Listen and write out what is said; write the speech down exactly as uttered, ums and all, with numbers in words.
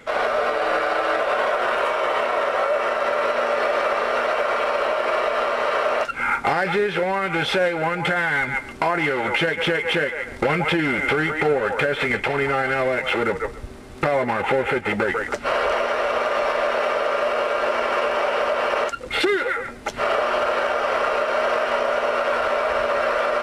I just wanted to say one time, audio, check, check, check, one, two, three, four, testing a twenty-nine L X with a Palomar four fifty brake.